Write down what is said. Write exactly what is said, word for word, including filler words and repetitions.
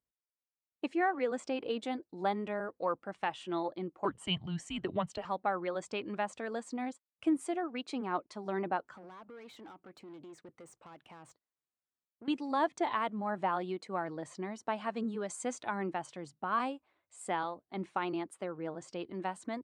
If you're a real estate agent, lender, or professional in Port Saint Lucie that wants to help our real estate investor listeners, consider reaching out to learn about collaboration opportunities with this podcast. We'd love to add more value to our listeners by having you assist our investors buy, sell, and finance their real estate investment.